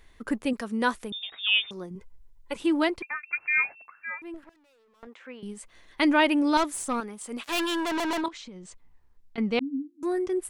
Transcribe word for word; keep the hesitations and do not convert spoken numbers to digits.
could think of nothing and he went to carving her name on trees and writing love sonnets and hanging them in bushes. And there Rosalind and